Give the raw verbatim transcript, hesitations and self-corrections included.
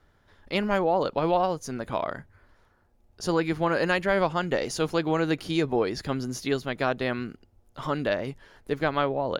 And my wallet. My wallet's in the car. So, like, if one of, and I drive a Hyundai, so if, like, one of the Kia boys comes and steals my goddamn Hyundai, they've got my wallet.